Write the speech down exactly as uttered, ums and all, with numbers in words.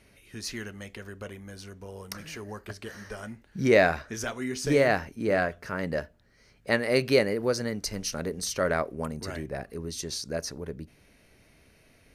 who's here to make everybody miserable and make sure work is getting done. Yeah. Is that what you're saying? Yeah, yeah, kind of. And again, it wasn't intentional. I didn't start out wanting to right. do that. It was just, that's what it became.